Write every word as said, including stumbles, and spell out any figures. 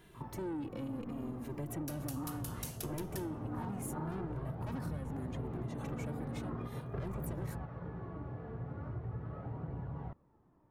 אותי, ובעצם בא ואמר, אם הייתי, אם היה לי זמן לעקוב אחרי הזמן שלי במשך שלושה חודשים, לא הייתי צריך